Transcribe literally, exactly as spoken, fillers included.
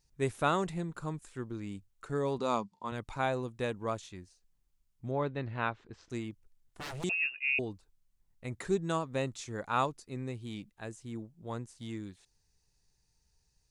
They found him comfortably curled up on a pile of dead rushes, more than half asleep, for he was old, and could not venture out in the heat as he once used.